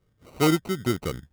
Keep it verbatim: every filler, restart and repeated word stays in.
Heute Dilton.